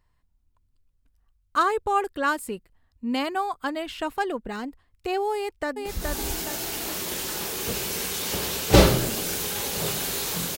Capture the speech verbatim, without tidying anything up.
iPod classic, nano અને shuffle ઉપરાંત, તેઓએ તદ્દન